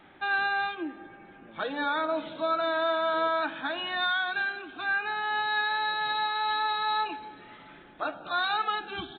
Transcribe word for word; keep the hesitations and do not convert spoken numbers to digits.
حي على الصلاة حي على الفلاح قد قامت